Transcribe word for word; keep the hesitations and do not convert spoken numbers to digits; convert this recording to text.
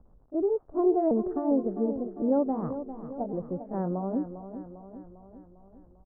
"It is tender and kind of you to feel that," said Missus Charmant.